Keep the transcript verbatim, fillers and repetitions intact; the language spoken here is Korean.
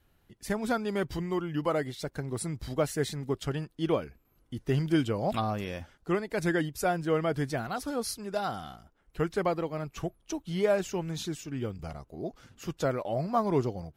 세무사님의 분노를 유발하기 시작한 것은 부가세 신고철인 일월. 이때 힘들죠. 아, 예. 그러니까 제가 입사한 지 얼마 되지 않아서였습니다. 결제 받으러 가는 족족 이해할 수 없는 실수를 연발하고 숫자를 엉망으로 적어놓고